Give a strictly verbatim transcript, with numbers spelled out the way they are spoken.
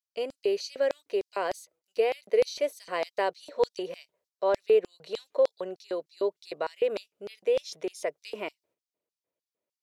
इन पेशेवरों के पास गैर दृश्य सहायता भी होती है और वे रोगियों को उनके उपयोग के बारे में निर्देश दे सकते हैं।